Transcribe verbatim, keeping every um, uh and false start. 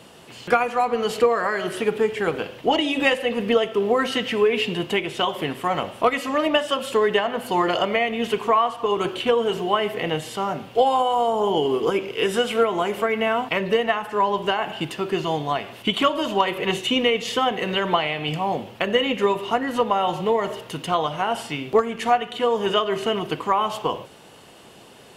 Guys robbing the store. Alright, let's take a picture of it. What do you guys think would be like the worst situation to take a selfie in front of? Okay, so really messed up story down in Florida. A man used a crossbow to kill his wife and his son. Whoa, like, is this real life right now? And then after all of that, he took his own life. He killed his wife and his teenage son in their Miami home. And then he drove hundreds of miles north to Tallahassee, where he tried to kill his other son with a crossbow.